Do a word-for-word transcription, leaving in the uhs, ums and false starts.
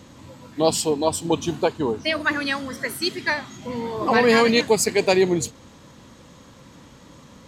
nosso, nosso motivo está aqui hoje. Tem alguma reunião específica? Com... Não, vamos me reunir com a Secretaria Municipal.